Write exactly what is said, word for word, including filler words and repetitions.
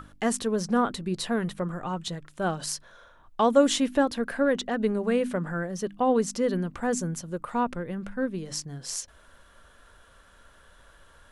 Esther was not to be turned from her object thus, although she felt her courage ebbing away from her as it always did in the presence of the Cropper imperviousness.